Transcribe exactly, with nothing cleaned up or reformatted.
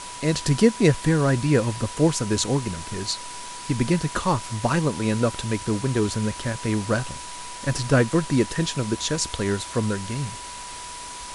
And to give me a fair idea of the force of this organ of his, he began to cough violently enough to make the windows in the cafe rattle, and to divert the attention of the chess players from their game.